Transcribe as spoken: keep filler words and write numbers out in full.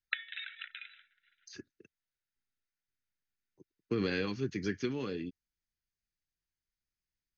C'est- Ouais, bah, en fait, exactement. Et